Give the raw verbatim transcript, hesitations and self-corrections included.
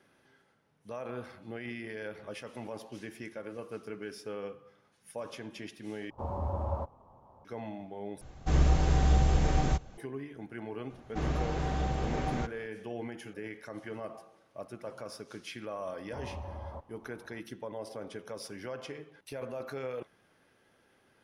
Dar noi, așa cum v-am spus de fiecare dată, trebuie să facem ce știm noi. Cam un în primul rând, pentru că în ultimele două meciuri de campionat, atât acasă cât și la Iași, eu cred că echipa noastră a încercat să joace, chiar dacă